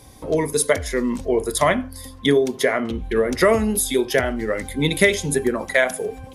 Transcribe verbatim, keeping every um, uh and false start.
all of the spectrum all of the time. You'll jam your own drones, you'll jam your own communications if you're not careful.